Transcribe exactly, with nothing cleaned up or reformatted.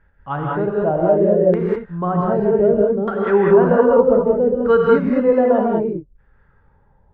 आयकर कार्यालयाने माझ्या रिटर्न्सना एवढ्या लवकर प्रतिसाद कधीच दिलेला नाही.